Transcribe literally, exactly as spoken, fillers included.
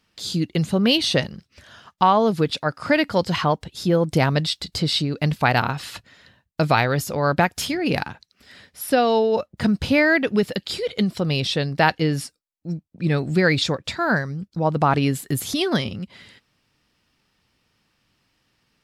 acute inflammation, all of which are critical to help heal damaged tissue and fight off a virus or bacteria. So compared with acute inflammation, that is, you know, very short term while the body is, is healing,